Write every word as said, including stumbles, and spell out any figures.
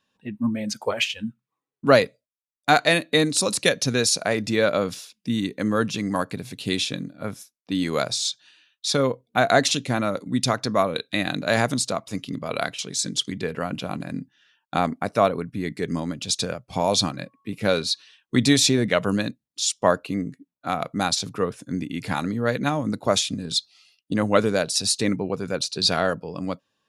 it remains a question. Right. Uh, and, and so let's get to this idea of the emerging marketification of the U S. So I actually kind of, we talked about it, and I haven't stopped thinking about it actually since we did, Ranjan. And um, I thought it would be a good moment just to pause on it, because we do see the government sparking uh, massive growth in the economy right now. And the question is, you know, whether that's sustainable, whether that's desirable, and what